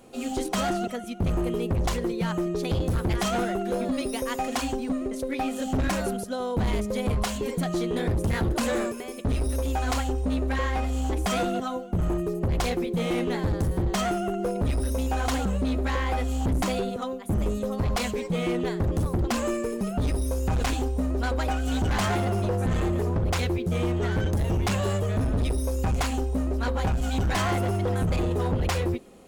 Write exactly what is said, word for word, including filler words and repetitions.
You just blush because you think a nigga's really off the chain. That's work. You figure I could leave you as free as a bird. Some slow ass jams to touch your nerves. Now observe. If you could be my wifey rider, I say home like every damn night. If you could be my wifey rider, I say home, I stay home like every damn night. If you could be my wifey rider, be rider like every damn night. If you could be my wifey rider, I stay home like every.